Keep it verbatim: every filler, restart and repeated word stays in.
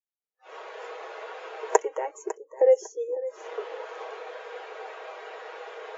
Предатели России.